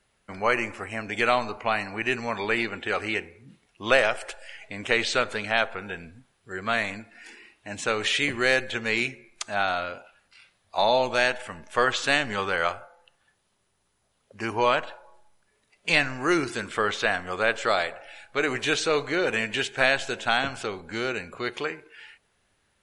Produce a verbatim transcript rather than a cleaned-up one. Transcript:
and waiting for him to get on the plane. We didn't want to leave until he had left in case something happened and remain. And so she read to me uh, all that from First Samuel there. Do what? In Ruth in First Samuel, that's right. But it was just so good, and it just passed the time so good and quickly.